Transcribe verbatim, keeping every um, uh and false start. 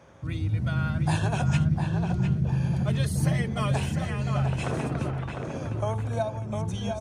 Really bad, really bad. I'm just saying no, just saying no. Hopefully I won't need to use